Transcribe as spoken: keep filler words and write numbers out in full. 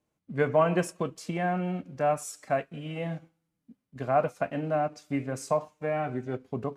Wir wollen diskutieren, dass K I gerade verändert, wie wir Software, wie wir Produkte